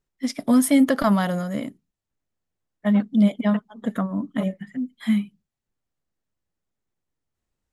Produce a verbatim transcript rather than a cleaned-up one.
確かに温泉とかもあるので、あれね、山とかもありますよね。はい。